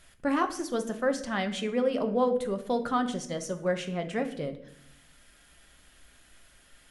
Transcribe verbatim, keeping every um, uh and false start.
Perhaps this was the first time she really awoke to a full consciousness of where she had drifted.